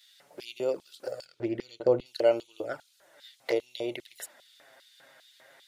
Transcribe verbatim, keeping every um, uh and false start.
video video recording කරන්න පුළුවන් ten eighty pixel